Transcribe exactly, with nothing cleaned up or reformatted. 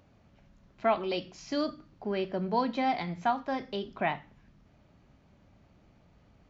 Frog Leg Soup Kueh Kemboja and Salted Egg Crab